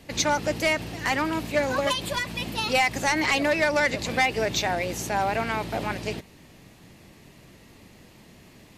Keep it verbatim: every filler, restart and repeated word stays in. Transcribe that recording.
A chocolate dip. I don't know if you're allergic. Okay, chocolate dip. Yeah, because I know you're allergic to regular cherries, so I don't know if I want to take.